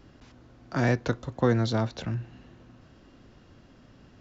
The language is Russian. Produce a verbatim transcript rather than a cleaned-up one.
а это какой на завтра